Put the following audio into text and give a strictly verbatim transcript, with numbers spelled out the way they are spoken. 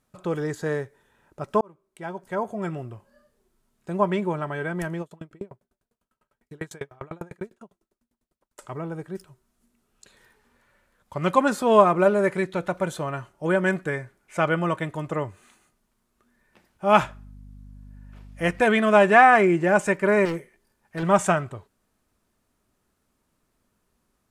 pastor y le dice, pastor, ¿qué hago, qué hago con el mundo? Tengo amigos, la mayoría de mis amigos son impíos. Y le dice, háblale de Cristo. Háblale de Cristo. Cuando él comenzó a hablarle de Cristo a estas personas, obviamente sabemos lo que encontró. Ah, este vino de allá y ya se cree el más santo.